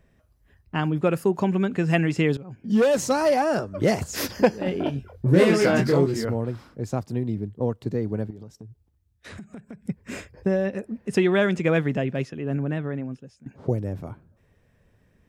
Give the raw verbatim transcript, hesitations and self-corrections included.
And we've got a full complement because Henry's here as well. Yes, I am. Yes. Hey. Very ready to go this morning, this afternoon even, or today, whenever you're listening. the, so you're raring to go every day, basically, then, whenever anyone's listening. Whenever.